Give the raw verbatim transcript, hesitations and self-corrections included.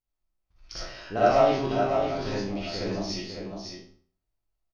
La variété treize mille seize.